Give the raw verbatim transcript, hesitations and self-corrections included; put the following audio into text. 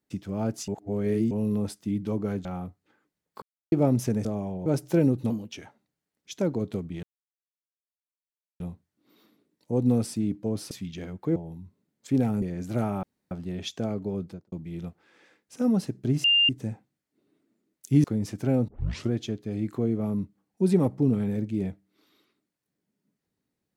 situacije koje i okolnosti i događa koji vam se ne stao, vas trenutno muče. Šta god to bilo. Odnosi i posao sviđaju, koje financije, zdravlje, šta god da to bilo. Samo se prisjetite iz kojim se trenutno krećete i koji vam uzima puno energije.